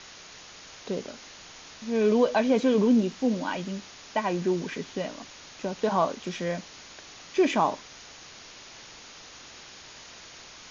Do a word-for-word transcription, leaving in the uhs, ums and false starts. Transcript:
对的，就是如果而且就是如果你父母啊已经大于这五十岁了，就要最好就是至少